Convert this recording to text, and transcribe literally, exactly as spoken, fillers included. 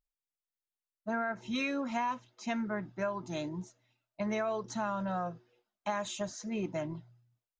There are a few half-timbered buildings in the old town of Aschersleben.